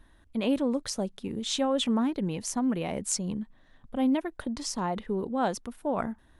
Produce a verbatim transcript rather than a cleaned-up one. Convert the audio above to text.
And Ada looks like you. She always reminded me of somebody I had seen, but I never could decide who it was before.